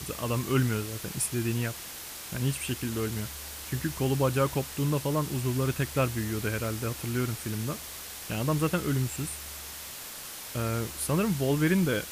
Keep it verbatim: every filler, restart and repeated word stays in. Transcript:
Adam ölmüyor zaten. İstediğini yap. Yani hiçbir şekilde ölmüyor. Çünkü kolu bacağı koptuğunda falan uzuvları tekrar büyüyordu herhalde. Hatırlıyorum filmde. Yani adam zaten ölümsüz. Ee, sanırım Wolverine de